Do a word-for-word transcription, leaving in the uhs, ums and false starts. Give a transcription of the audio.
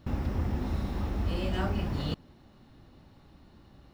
เอ๊ะแล้วอย่างนี้